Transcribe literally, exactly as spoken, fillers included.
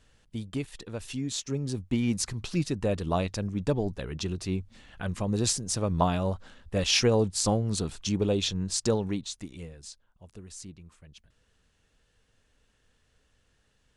The gift of a few strings of beads completed their delight and redoubled their agility, and from the distance of a mile their shrill songs of jubilation still reached the ears of the receding Frenchmen.